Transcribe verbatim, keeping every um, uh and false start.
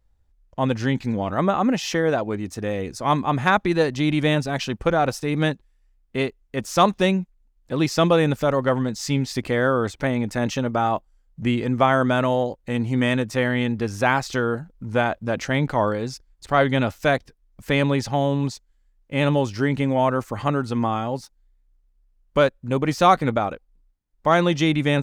on the drinking water. I'm, I'm going to share that with you today. So I'm I'm happy that J D Vance actually put out a statement. It It's something, at least somebody in the federal government seems to care or is paying attention about the environmental and humanitarian disaster that that train car is. It's probably going to affect families, homes, animals drinking water for hundreds of miles. But nobody's talking about it. Finally, J D Vance